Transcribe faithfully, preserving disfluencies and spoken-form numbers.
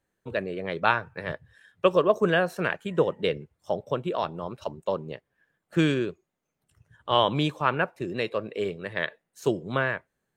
กันเนี่ยยังไงบ้างนะฮะปรากฏว่าคุณลักษณะที่โดดเด่นของคนที่อ่อนน้อมถ่อมตนเนี่ยคือเอ่อมีความนับถือในตนเองนะฮะสูงมาก